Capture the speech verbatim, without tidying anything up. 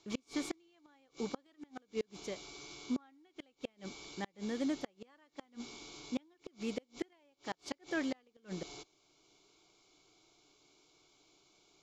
വിശ്വസനീയമായ ഉപകരണങ്ങൾ ഉപയോഗിച്ച് മണ്ണ് കിളയ്ക്കാനും നടുന്നതിന് തയ്യാറാക്കാനും ഞങ്ങൾക്ക് വിദഗ്ധരായ കർഷക തൊഴിലാളികളുണ്ട്.